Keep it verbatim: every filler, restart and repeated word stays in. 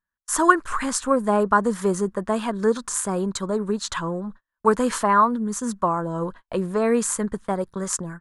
So impressed were they by the visit that they had little to say until they reached home, where they found Missus Barlow a very sympathetic listener.